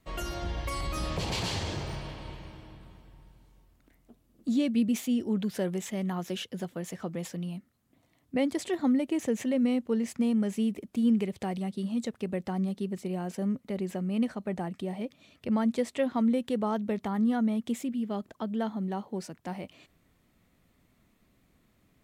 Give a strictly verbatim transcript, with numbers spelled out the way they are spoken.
ये BBC Urdu service है। नाजिश ज़फ़र से खबरें सुनिए। मैनचेस्टर हमले के सिलसिले में पुलिस ने मज़ीद तीन गिरफ्तारियां की हैं, जबकि बरतानिया की वज़ीर आज़म टेरेसा मे ने खबरदार किया है कि मैनचेस्टर हमले के बाद बरतानिया में किसी भी वक्त अगला हमला हो सकता है।